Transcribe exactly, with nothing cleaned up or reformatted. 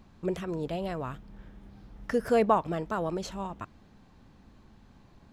มันทำงี้ได้ไงวะคือเคยบอกมันเปล่าว่าไม่ชอบอะ